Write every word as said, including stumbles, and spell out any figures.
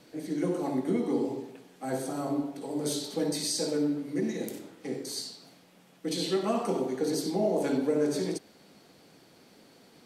If you look on Google, I found almost twenty-seven million hits, which is remarkable because it's more than Relativity.